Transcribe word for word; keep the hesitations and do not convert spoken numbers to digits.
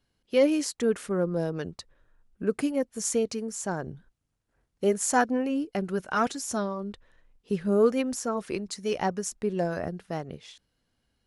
Here he stood for a moment, looking at the setting sun. Then suddenly, and without a sound, he hurled himself into the abyss below and vanished.